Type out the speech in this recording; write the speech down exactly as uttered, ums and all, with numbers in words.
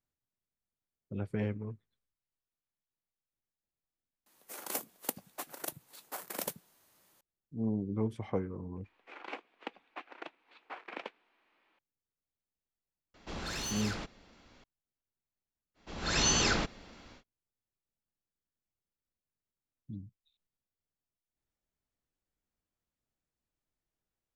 انا فاهم. امم بدون صحية والله. مم. مم.